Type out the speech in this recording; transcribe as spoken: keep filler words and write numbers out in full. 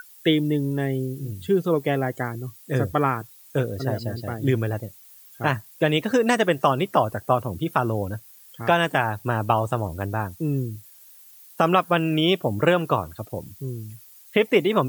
ธีมนึงในชื่อสโลแกนรายการเนาะสัตว์ประหลาดเออใช่ๆๆลืมไปแล้วเนี่ยอ่ะอันนี้ก็คือน่าจะเป็นตอนที่ต่อจากตอนของพี่ฟาโรนะก็น่าจะมาเบาสมองกันบ้างอืมสำหรับวันนี้ผมเริ่มก่อนครับผมอืมคลิปติดที่ผม